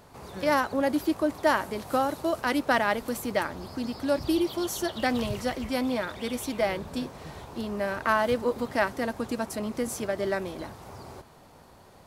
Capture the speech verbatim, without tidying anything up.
e ha una difficoltà del corpo a riparare questi danni, quindi clorpirifos danneggia il D N A dei residenti in aree vocate alla coltivazione intensiva della mela.